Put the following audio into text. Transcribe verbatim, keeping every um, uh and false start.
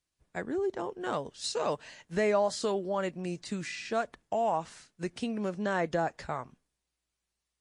I really don't know. So, they also wanted me to shut off the kingdom of nye dot com.